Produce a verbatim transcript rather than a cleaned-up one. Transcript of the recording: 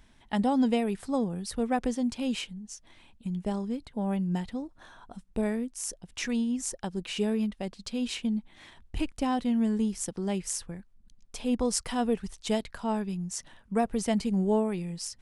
and on the very floors were representations, in velvet or in metal, of birds, of trees, of luxuriant vegetation, picked out in reliefs of lacework, tables covered with jet carvings representing warriors,